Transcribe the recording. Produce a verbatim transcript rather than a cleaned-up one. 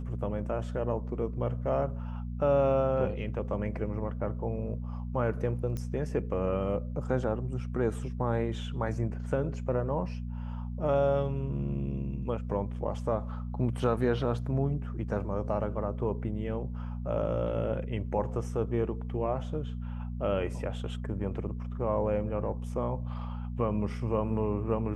porque também está a chegar a altura de marcar, uh, então também queremos marcar com maior tempo de antecedência para arranjarmos os preços mais, mais interessantes para nós. Um, mas pronto, lá está. Como tu já viajaste muito e estás-me a dar agora a tua opinião, uh, importa saber o que tu achas, uh, e se achas que dentro de Portugal é a melhor opção, vamos, vamos, vamos